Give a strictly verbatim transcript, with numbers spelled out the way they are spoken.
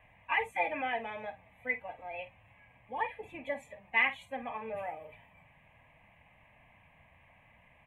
I say to my mom frequently, why don't you just bash them on the road?